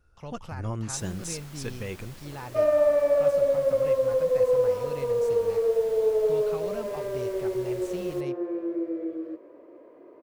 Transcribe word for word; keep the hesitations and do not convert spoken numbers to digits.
ครบครันทั้งเรียนดีกีฬาเด่นประสบความสำเร็จมาตั้งแต่สมัยเรียนหนังสือแล้วตัวเขาเริ่มออกเดทกับแนนซี่ใน